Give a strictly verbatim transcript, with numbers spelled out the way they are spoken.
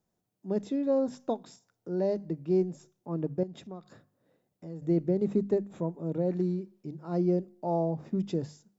materials stocks led the gains on the benchmark as they benefited from a rally in iron ore futures